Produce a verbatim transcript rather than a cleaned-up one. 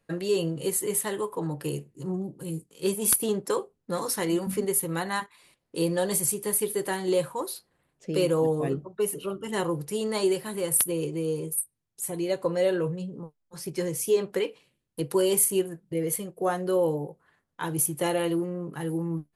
También es, es algo como que mm, eh, es distinto, ¿no? Salir un fin de semana, eh, no necesitas irte tan lejos, Sí, tal pero cual. rompes, rompes la rutina y dejas de, hac- de- de salir a comer a los mismos sitios de siempre. Eh, puedes ir de vez en cuando a visitar algún, algún